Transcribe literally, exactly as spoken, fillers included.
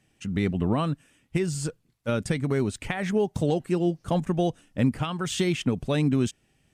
should be able to run. His uh, takeaway was casual, colloquial, comfortable, and conversational, playing to his